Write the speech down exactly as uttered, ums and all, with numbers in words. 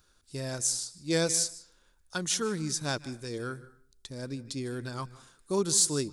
Yes, yes, I'm sure he's happy there. Taddy dear, now go to sleep.